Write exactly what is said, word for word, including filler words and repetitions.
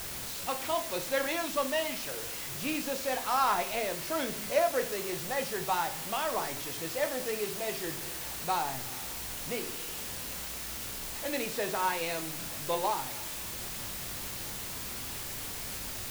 A compass. There is a measure. Jesus said, I am truth. Everything is measured by my righteousness. Everything is measured by me. And then he says, I am the light.